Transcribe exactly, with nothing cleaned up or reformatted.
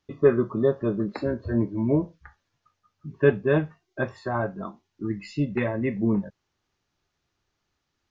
Tadukla tadelsant Anegmu n taddart At Sɛada deg Sidi Ɛli Bunab.